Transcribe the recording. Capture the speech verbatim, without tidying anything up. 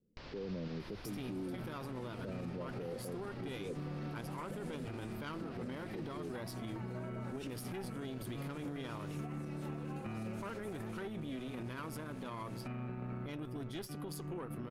sixteenth, two thousand eleven, marked a historic day as Arthur Benjamin, founder of American Dog Rescue, witnessed his dreams becoming reality. Partnering with Prairie Beauty and Now Zab Dogs, and with logistical support from